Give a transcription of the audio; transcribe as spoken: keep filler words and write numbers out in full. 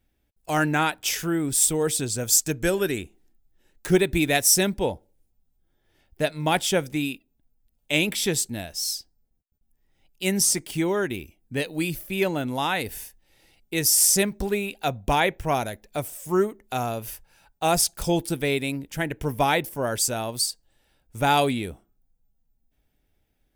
are not true sources of stability? Could it be that simple? That much of the anxiousness, insecurity that we feel in life is simply a byproduct, a fruit of us cultivating, trying to provide for ourselves value.